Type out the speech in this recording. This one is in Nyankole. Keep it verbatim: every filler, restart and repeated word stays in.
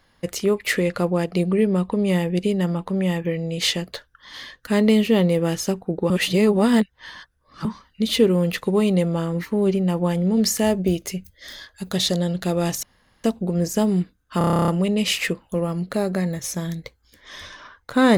ahagati y'obucweka bwa diguri makumi abiri na makumi abiri n'ishatu kandi enjura neebaasa kugwa nikirungi kuba oine manvuuri na bwanyima omu sabiiti akashana nikabaasa kugumizamu hamwe n'eshushu orwa mukaaga na sande kandi